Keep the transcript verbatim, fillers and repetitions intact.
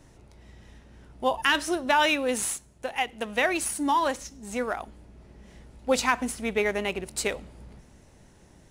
Well, absolute value is the, at the very smallest zero, which happens to be bigger than negative two.